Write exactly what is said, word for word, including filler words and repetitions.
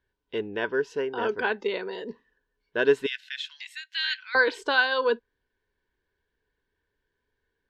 And never say never. Oh, god damn it. That is the official... Is it that art style with...